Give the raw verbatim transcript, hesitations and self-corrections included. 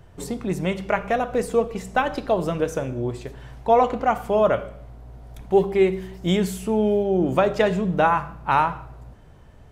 simplesmente para aquela pessoa que está te causando essa angústia. Coloque para fora, porque isso vai te ajudar a